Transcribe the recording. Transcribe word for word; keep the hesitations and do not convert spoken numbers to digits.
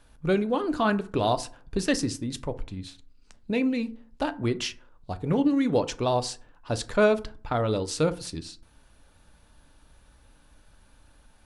But only one kind of glass possesses these properties, namely that which, like an ordinary watch glass, has curved parallel surfaces.